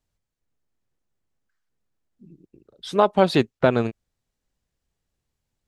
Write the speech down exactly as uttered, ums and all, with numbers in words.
수납할 수 있다는